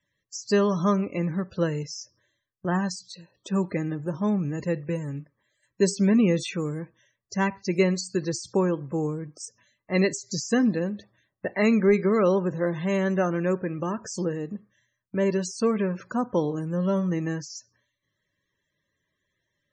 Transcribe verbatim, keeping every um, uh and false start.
still hung in her place, last token of the home that had been, this miniature tacked against the despoiled boards, and its descendant, the angry girl with her hand on an open box lid, made a sort of couple in the loneliness.